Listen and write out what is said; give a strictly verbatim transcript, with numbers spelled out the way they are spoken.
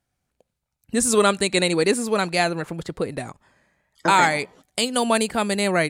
This is what I'm thinking anyway. This is what I'm gathering from what you're putting down. Okay. All right. Ain't no money coming in right